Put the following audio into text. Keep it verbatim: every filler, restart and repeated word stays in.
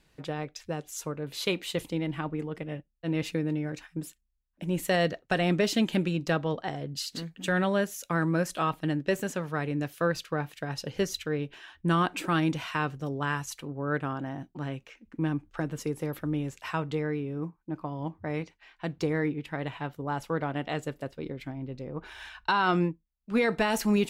project that's sort of shape-shifting in how we look at a, an issue in the New York Times. And he said, but ambition can be double-edged. Mm-hmm. Journalists are most often in the business of writing the first rough draft of history, not trying to have the last word on it. Like, parentheses there for me is, how dare you, Nicole, right? How dare you try to have the last word on it, as if that's what you're trying to do. Um, we are best when we